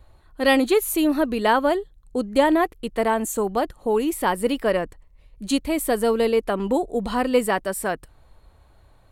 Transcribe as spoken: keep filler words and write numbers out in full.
रणजितसिंह बिलावल उद्यानात इतरांसोबत होळी साजरी करत, जिथे सजवलेले तंबू उभारले जात असत.